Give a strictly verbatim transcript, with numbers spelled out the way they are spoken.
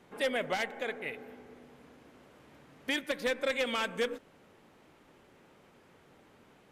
में बैठ करके तीर्थ क्षेत्र के माध्यम